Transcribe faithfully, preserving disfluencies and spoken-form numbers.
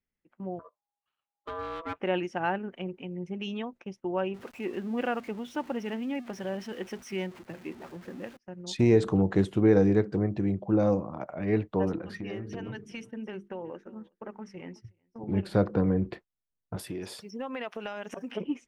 como materializada en, en- en ese niño que estuvo ahí, porque es muy raro que justo apareciera el niño y pasara ese, ese accidente también, ¿me hago entender? O sea, no, Sí, es como que estuviera directamente vinculado a, a él todo las el accidente, coincidencias no ¿no? existen del todo, eso no es pura coincidencia. Pero bueno, Exactamente, así es. sí, sí, no, mira, pues la verdad que